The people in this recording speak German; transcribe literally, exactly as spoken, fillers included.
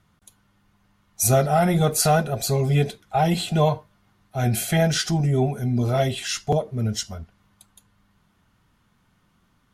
Seit einiger Zeit absolviert Eichner ein Fernstudium im Bereich Sportmanagement.